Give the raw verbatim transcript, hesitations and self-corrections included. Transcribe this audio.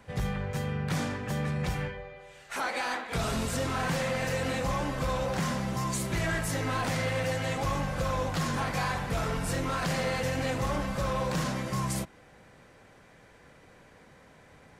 I got guns in my head and they won't go. Spirits in my head and they won't go. I got guns in my head and they won't go.